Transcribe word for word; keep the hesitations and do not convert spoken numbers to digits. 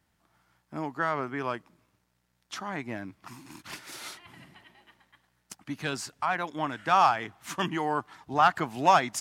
And we'll grab it and be like, try again. Because I don't want to die from your lack of light